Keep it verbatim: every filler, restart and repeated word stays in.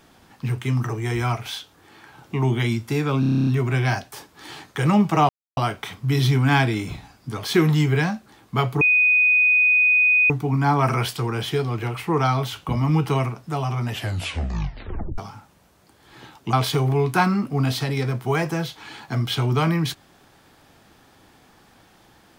Joaquim Rubió i Ors, l'Ugaiter del Llobregat, que en un pròleg visionari del seu llibre va propugnar la restauració dels Jocs Florals com a motor de la Renaixença. Al seu voltant, una sèrie de poetes amb pseudònims